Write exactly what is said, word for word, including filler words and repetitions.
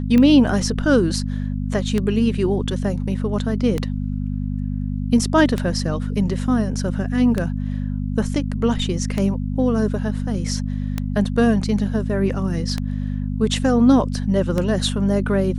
You mean, I suppose, that you believe you ought to thank me for what I did." In spite of herself, in defiance of her anger, the thick blushes came all over her face, and burnt into her very eyes, which fell not, nevertheless, from their grave